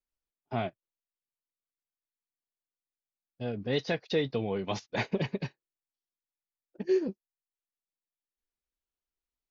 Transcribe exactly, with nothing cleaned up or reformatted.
はい。えめちゃくちゃいいと思いますね。